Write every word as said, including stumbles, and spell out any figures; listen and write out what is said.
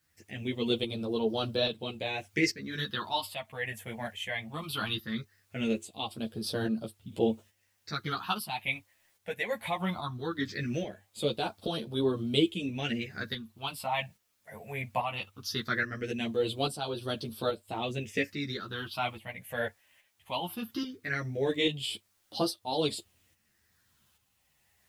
and we were living in the little one bed, one bath basement unit. They were all separated, so we weren't sharing rooms or anything. I know that's often a concern of people talking about house hacking, but they were covering our mortgage and more. So at that point, we were making money. I think one side, when we bought it, let's see if I can remember the numbers. One side was renting for one thousand fifty dollars. The other side was renting for twelve fifty, and our mortgage plus all expenses